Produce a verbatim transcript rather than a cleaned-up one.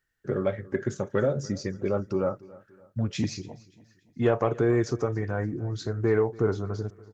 pero la gente que está afuera sí siente la altura muchísimo. Y aparte de eso también hay un sendero, pero eso no es